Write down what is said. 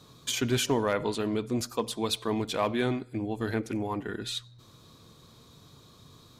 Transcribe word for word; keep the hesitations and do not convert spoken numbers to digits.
Its traditional rivals are Midlands clubs West Bromwich Albion and Wolverhampton Wanderers.